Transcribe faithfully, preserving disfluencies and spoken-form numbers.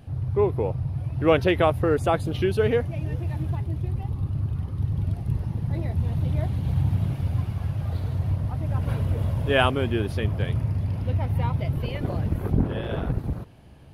Cool, cool. You want to take off her socks and shoes right here? Yeah, you want to take off your socks and shoes then? Right here. You want to stay here? I'll take off my shoes. Yeah, I'm going to do the same thing. Look how soft that sand was. Yeah.